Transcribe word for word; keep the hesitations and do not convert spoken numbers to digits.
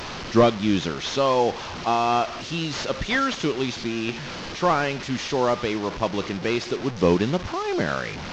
drug user. So uh, he appears to at least be trying to shore up a Republican base that would vote in the primary.